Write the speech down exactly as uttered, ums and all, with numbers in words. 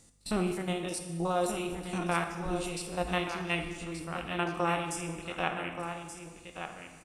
Tony Fernandez was able to come back to the Blue Jays for that nineteen ninety-three run, and I'm glad he was able to get that ring. Glad he was able to get that ring.